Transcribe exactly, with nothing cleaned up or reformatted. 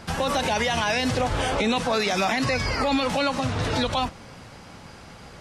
Cosas que habían adentro y no podían. La gente, como, con lo, lo, con